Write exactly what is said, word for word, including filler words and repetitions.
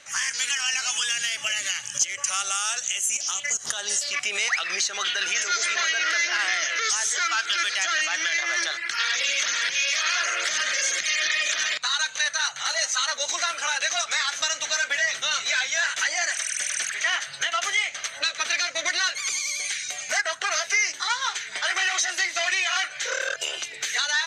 Fire brigade वाला का बुलाना ही पड़ेगा। जेठालाल, ऐसी आपातकालीन स्थिति में अग्निशमक दल ही लोगों की मदद करता है। आज बाद में बेटा बाद में चल। तारक मेहता, अरे सारा गोकुलधाम खड़ा है, देखो मैं आत्मरन तू कर भिड़े। ये आइए आइए बेटा, मैं बाबूजी, मैं पत्रकार पोपटलाल, मैं डॉक्टर हाथी, अरे मैं रोशन सिंह सोनी यार। याद आया